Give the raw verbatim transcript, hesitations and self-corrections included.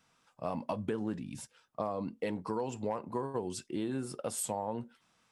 um, abilities. Um, and Girls Want Girls is a song